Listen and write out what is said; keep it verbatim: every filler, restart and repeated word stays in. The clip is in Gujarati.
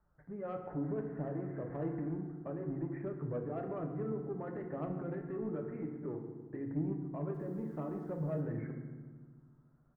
આ ખૂબ જ સારી સફાઈ ટીમ અને નિરીક્ષક બજારમાં અન્ય લોકો માટે કામ કરે તેવું નથી ઈચ્છતો, તેથી અમે તેમની સારી સંભાળ લઈશું.